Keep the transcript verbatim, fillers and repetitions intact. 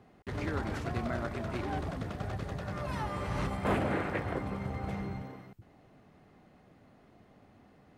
Security for the American people.